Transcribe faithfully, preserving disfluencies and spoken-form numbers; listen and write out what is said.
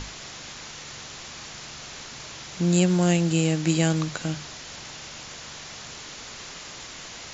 не магия бьянка